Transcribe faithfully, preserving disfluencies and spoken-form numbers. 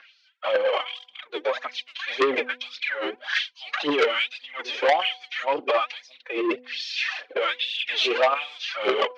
euh, de postes un petit peu privés, mais parce que ils ont pris euh, des niveaux différents. Ils ont pu voir, bah, par exemple, des, euh, des, des girafes, euh,